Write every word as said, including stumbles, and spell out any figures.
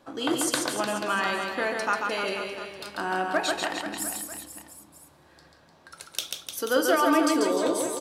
least one of my Kuretake uh, brush pens. So those are all my tools.